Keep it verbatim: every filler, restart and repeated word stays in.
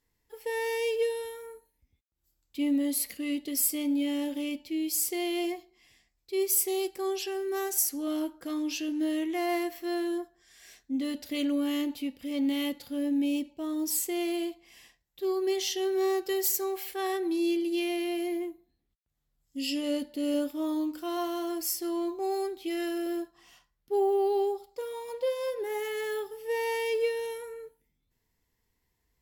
Veille. Tu me scrutes, Seigneur, et tu sais, tu sais quand je m'assois, quand je me lève. De très loin tu pénètres mes pensées, tous mes chemins te sont familiers. Je te rends grâce, ô mon Dieu, pour tant de merveilles.